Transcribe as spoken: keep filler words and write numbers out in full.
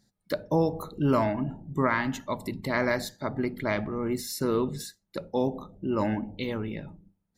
The Oak Lawn branch of the Dallas Public Library serves the Oak Lawn area.